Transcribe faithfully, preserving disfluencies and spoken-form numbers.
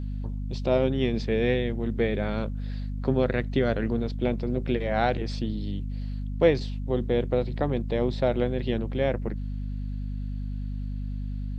estadounidense de volver a como reactivar algunas plantas nucleares y pues volver prácticamente a usar la energía nuclear, porque